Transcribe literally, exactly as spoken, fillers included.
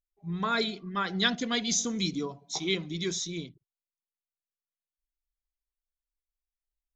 Mai, mai, neanche mai visto un video? Sì, un video sì.